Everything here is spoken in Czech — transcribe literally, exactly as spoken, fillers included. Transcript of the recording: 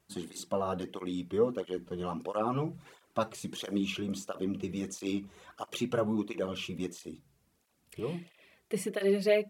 jsi vyspalá, jde to líp, jo? Takže to dělám po ránu, pak si přemýšlím, stavím ty věci a připravuju ty další věci. Jo? Ty si tady řekl